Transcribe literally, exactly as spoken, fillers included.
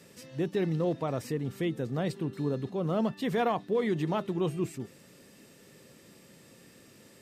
determinou para serem feitas na estrutura do CONAMA tiveram apoio de Mato Grosso do Sul.